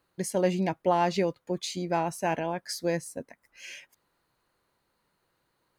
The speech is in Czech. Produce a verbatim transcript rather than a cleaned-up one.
kdy se leží na pláži, odpočívá se a relaxuje se, tak